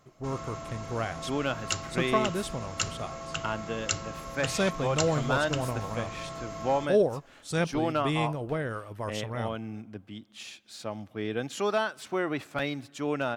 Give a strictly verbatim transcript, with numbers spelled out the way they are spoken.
worker can grasp. Jonah has prayed. So try this one on for size. And the, the fish, simply God knowing what's going on the around fish to vomit or simply Jonah being aware of our uh, surroundings on the beach somewhere. And so that's where we find Jonah.